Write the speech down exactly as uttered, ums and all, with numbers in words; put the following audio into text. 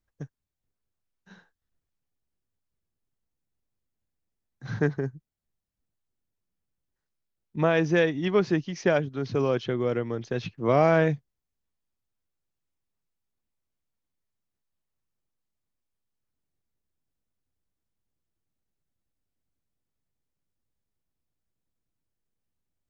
Mas é, e você, o que que você acha do Ancelotti agora, mano? Você acha que vai?